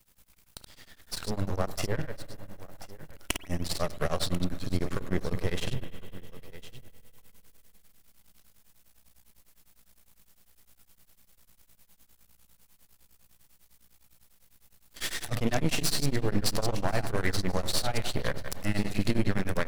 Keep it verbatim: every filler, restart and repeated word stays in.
Let's go on the left here and start browsing to the appropriate location. Okay, now you should see your installed libraries on the left side here, and if you do, you're in the right